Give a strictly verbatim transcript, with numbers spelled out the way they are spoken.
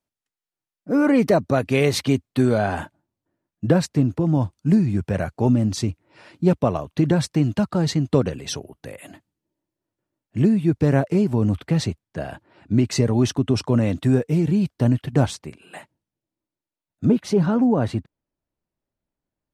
Yritäpä keskittyä. Dustin pomo Lyijyperä komensi ja palautti Dustin takaisin todellisuuteen. Lyijyperä ei voinut käsittää, miksi ruiskutuskoneen työ ei riittänyt Dustille. Miksi haluaisit